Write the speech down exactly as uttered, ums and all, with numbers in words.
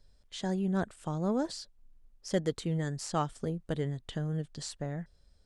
"Shall you not follow us?" said the two nuns softly, but in a tone of despair.